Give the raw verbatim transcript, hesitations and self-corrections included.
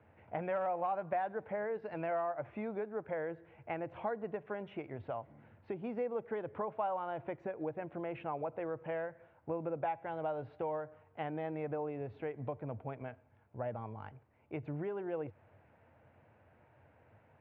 And there are a lot of bad repairs, and there are a few good repairs, and it's hard to differentiate yourself. So he's able to create a profile on iFixit with information on what they repair, a little bit of background about the store, and then the ability to straight book an appointment right online. It's really, really